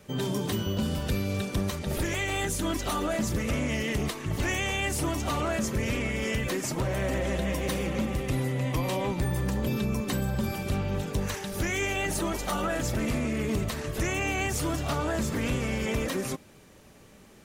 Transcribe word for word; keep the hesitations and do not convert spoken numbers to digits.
This won't always be, this won't always be this way. Oh, this won't always be, this won't always be this way.